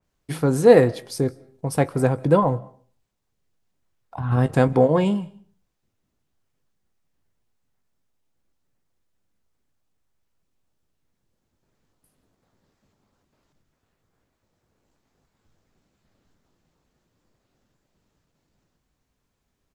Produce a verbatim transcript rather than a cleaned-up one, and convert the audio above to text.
de fazer? Tipo, você consegue fazer rapidão? Ah, então é bom, hein?